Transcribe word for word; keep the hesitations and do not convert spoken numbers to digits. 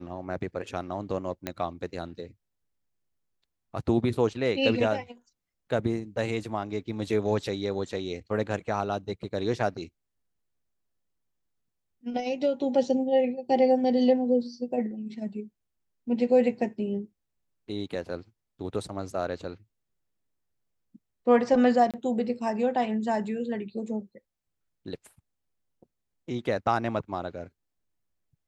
ना हो, मैं भी परेशान ना हूँ, दोनों अपने काम पे ध्यान दे। और तू भी सोच ले, कभी जा कभी दहेज मांगे कि मुझे वो चाहिए वो चाहिए, थोड़े घर के हालात देख के करियो शादी। नहीं, जो तू पसंद करेगा करेगा मेरे लिए, मैं उससे कर लूंगी शादी। मुझे कोई दिक्कत नहीं है। ठीक है चल, तू तो समझदार है, चल। थोड़ी समझदारी तू भी दिखा दियो, टाइम से आ जियो उस लड़की को छोड़ के। ले, ठीक है, ताने मत मारा कर।